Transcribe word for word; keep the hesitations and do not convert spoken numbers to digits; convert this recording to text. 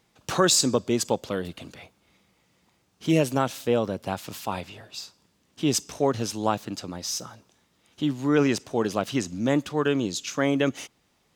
person but baseball player he can be. He has not failed at that for five years. He has poured his life into my son. He really has poured his life. He has mentored him. He has trained him.